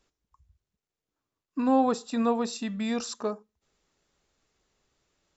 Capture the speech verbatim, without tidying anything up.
новости новосибирска